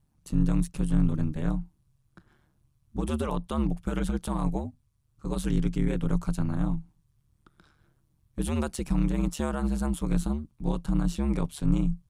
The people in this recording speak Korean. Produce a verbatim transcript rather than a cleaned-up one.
진정시켜주는 노래인데요. 모두들 어떤 목표를 설정하고 그것을 이루기 위해 노력하잖아요. 요즘같이 경쟁이 치열한 세상 속에선 무엇 하나 쉬운 게 없으니